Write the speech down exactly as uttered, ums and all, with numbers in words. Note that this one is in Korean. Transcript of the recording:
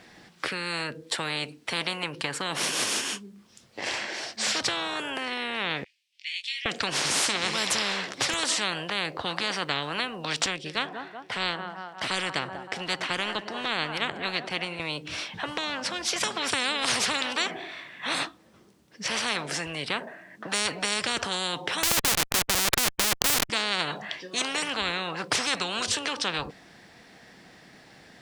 그 저희 대리님께서 수전을 네 개를 동시에 틀어주셨는데 거기에서 나오는 물줄기가 다 다르다. 근데 다른 것뿐만 아니라 여기 대리님이 한번 손 씻어보세요 하셨는데 세상에 무슨 일이야? 내, 내가 더 편하게 있는 거예요. 그게 너무 충격적이었고